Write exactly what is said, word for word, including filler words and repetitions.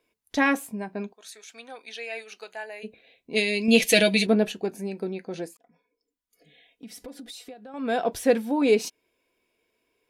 czas na ten kurs już minął i że ja już go dalej nie chcę robić, bo na przykład z niego nie korzystam. I w sposób świadomy obserwuję